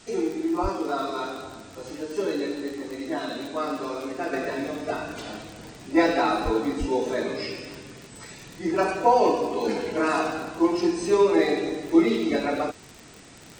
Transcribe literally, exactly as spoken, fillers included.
individuato dall'Associazione degli architetti americani, quando alla metà degli anni ottanta gli ha dato il suo fellowship. Il rapporto tra concezione politica, tra